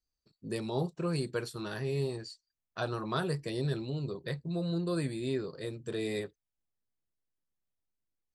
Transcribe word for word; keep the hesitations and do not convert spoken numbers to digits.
de monstruos y personajes anormales que hay en el mundo. Es como un mundo dividido entre